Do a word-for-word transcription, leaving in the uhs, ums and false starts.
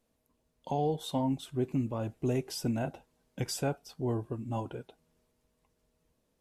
All songs written by Blake Sennett, except where noted.